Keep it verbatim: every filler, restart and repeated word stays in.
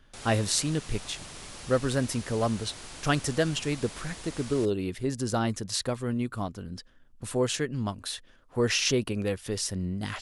I have seen a picture representing Columbus trying to demonstrate the practicability of his design to discover a new continent before certain monks who are shaking their fists and gnashing